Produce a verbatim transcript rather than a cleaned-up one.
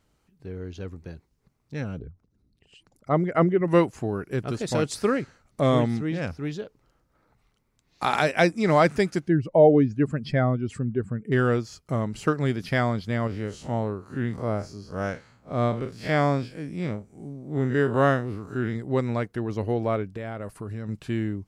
there's ever been. Yeah, I do. I'm I'm going to vote for it at okay, this point. Okay, so it's three. Um, three, three, yeah. three zip. I, I, you know, I think that there's always different challenges from different eras. Um, certainly, the challenge now is you have smaller recruiting classes, right? Uh, the challenge, you know, when Barry Bryant was recruiting, it wasn't like there was a whole lot of data for him to